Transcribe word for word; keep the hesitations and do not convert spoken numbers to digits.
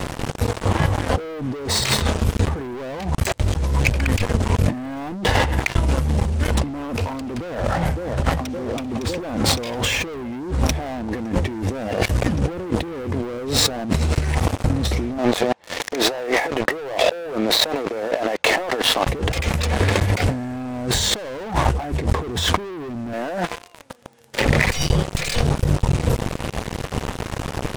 hold this pretty well and mount onto there, there, onto, onto this lens. So I'll show you how I'm going to do that. What I did was, um, this lens is I had to drill a hole in the center there and I countersunk it. Uh, so I can put a screw in there.